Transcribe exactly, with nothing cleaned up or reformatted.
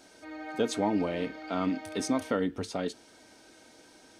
That's one way. Um, it's not very precise.